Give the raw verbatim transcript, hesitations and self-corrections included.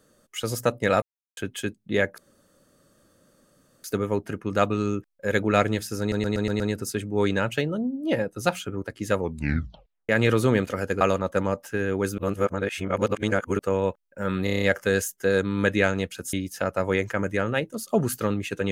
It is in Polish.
przez ostatnie lata, czy, czy jak zdobywał triple-double regularnie w sezonie, nie, nie, nie, nie, to coś było inaczej? No nie, to zawsze był taki zawodnik. Ja nie rozumiem trochę tego halo na temat Westbrooka, bo Dominika, to jak to jest medialnie przedstawiona, cała ta wojenka medialna i to z obu stron mi się to nie